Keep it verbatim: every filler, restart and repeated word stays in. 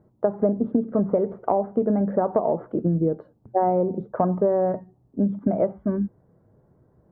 dass wenn ich nicht von selbst aufgebe, mein Körper aufgeben wird. Weil ich konnte nichts mehr essen.